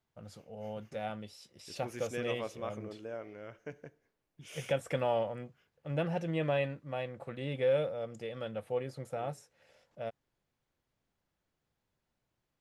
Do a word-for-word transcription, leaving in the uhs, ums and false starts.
Man ist so, oh damn, ich, ich Jetzt muss schaff ich das schnell noch was nicht. machen und Und lernen, ja. ganz genau. Und, und dann hatte mir mein, mein Kollege, ähm, der immer in der Vorlesung saß,